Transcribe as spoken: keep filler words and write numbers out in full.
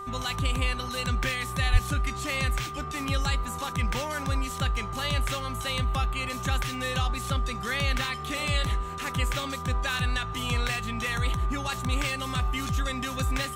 I can't handle it, embarrassed that I took a chance. But then your life is fucking boring when you're stuck in plans. So I'm saying fuck it and trusting that I'll be something grand. I can, I can't stomach the thought of not being legendary. You watch me handle my future and do what's necessary.